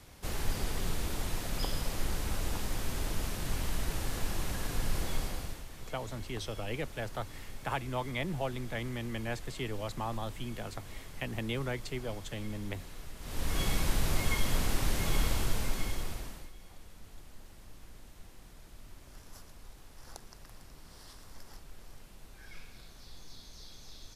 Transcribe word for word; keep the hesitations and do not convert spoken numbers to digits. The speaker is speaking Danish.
Claus han siger så, der ikke er plads der. Der har de nok en anden holdning derinde, men, men Asger siger det jo også meget, meget fint. Altså, han, han nævner ikke T V-aftalen, men... men